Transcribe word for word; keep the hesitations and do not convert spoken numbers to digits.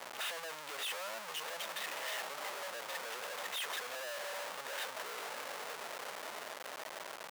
sans navigation, mais j'ai l'impression que c'est... Donc, même si moi je reste sur ce là la bonne personne que...